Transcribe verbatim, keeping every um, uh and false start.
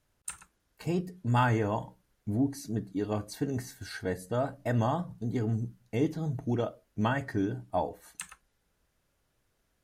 Kate Meyer wuchs mit ihrer Zwillingsschwester Emma und ihrem älteren Bruder Michael auf.